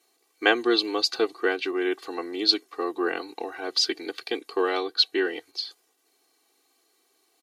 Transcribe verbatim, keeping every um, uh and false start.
Members must have graduated from a music program or have significant chorale experience.